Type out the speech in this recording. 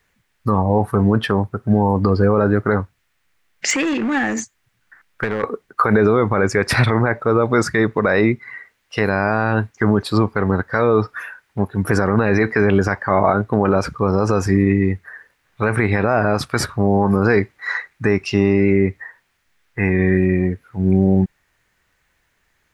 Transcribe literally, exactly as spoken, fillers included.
No, fue mucho, fue como doce horas yo creo. Sí, más. Pero con eso me pareció echar una cosa pues que hay por ahí, que era que muchos supermercados como que empezaron a decir que se les acababan como las cosas así refrigeradas, pues como no sé, de que eh, como